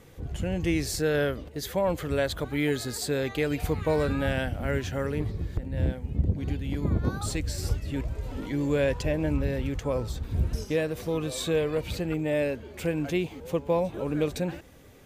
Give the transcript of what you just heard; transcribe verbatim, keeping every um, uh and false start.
Trinity's uh, is formed for the last couple of years. It's uh, Gaelic football and uh, Irish hurling, and uh, we do the U six, U, U ten and the U twelves. Yeah, the float is uh, representing uh, Trinity football out of Milton.